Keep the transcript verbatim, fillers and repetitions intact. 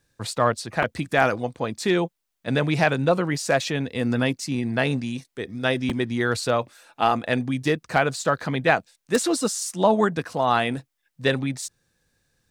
or starts. It kind of peaked out at one point two. And then we had another recession in the nineteen ninety, ninety mid-year or so. Um, and we did kind of start coming down. This was a slower decline than we'd